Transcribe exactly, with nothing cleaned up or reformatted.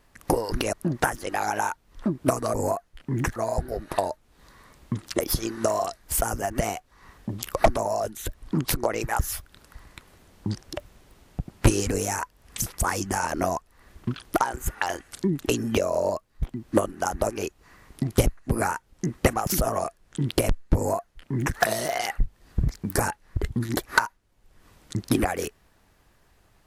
光景立ちながら喉をローグと振動させて音を作ります。ビールやサイダーの炭酸飲料を飲んだとき、ゲップが出ます。そのゲップを、えー、が、いきなり